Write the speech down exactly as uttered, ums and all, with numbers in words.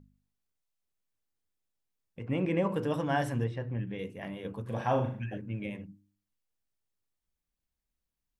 اتنين جنيه، وكنت باخد معايا سندوتشات من البيت، يعني كنت بحاول على اتنين جنيه.